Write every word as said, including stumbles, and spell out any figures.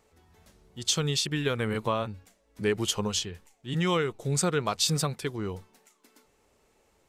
이천이십일 년의 외관, 내부 전원실 리뉴얼 공사를 마친 상태고요.